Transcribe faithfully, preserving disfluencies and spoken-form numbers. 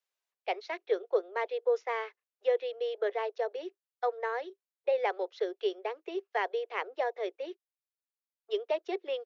Cảnh sát trưởng quận Mariposa, Jeremy Bright cho biết, ông nói, đây là một sự kiện đáng tiếc và bi thảm do thời tiết. Những cái chết liên